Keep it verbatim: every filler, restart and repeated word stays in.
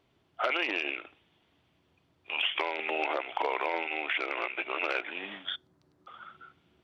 همه دوستان و همکاران و شنوندگان عزیز